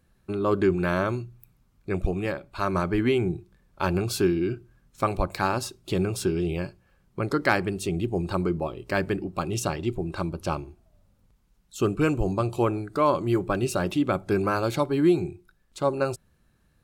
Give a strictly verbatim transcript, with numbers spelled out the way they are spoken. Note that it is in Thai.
เราดื่มน้ำอย่างผมเนี่ยพาหมาไปวิ่งอ่านหนังสือฟังพอดแคสต์เขียนหนังสืออย่างเงี้ยมันก็กลายเป็นสิ่งที่ผมทำบ่อยๆกลายเป็นอุปนิสัยที่ผมทำประจำส่วนเพื่อนผมบางคนก็มีอุปนิสัยที่แบบตื่นมาแล้วชอบไปวิ่งชอบนั่ง